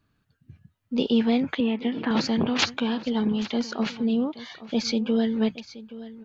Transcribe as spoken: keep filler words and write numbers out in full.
The event created thousands of square kilometers of new residual wet.